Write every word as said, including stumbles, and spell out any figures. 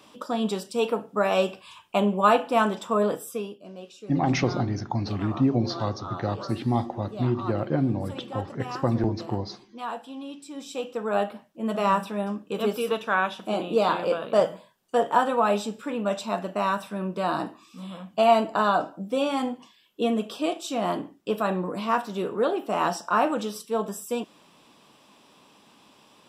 Clean, just take a break and wipe down the toilet seat and make sure. Im Anschluss an diese Konsolidierungsphase begab sich Marquardt Media erneut auf Expansionskurs. Now, if you need to, shake the rug in the bathroom. If Empty the trash if you need yeah, to. Yeah, but but otherwise, you pretty much have the bathroom done. Mm-hmm. And uh, then in the kitchen, if I have to do it really fast, I would just fill the sink.